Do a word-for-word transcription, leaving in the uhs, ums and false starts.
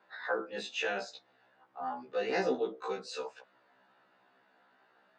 hurt in his chest, um, but he hasn't looked good so far.